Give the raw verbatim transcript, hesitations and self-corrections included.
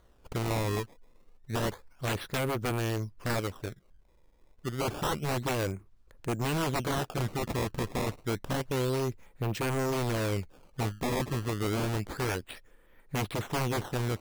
tomorrow that I scattered the name Protestant. It was certain again that many of the doctrines which I professed were popularly and generally known as branches of the Roman Church, as distinguished from the